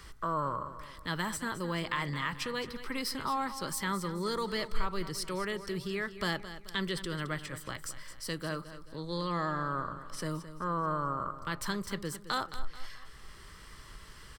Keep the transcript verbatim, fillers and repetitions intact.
er. Now that's not the way I naturally like to produce an R, so it sounds a little bit probably distorted through here, but I'm just doing a retroflex. So go lr. So er. My tongue tip is up.